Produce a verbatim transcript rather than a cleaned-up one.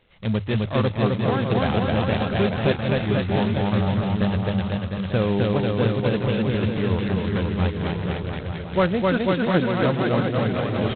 And what this article is about, could put you in long-term benefit. So, what does it mean to the zero? Well, I think this is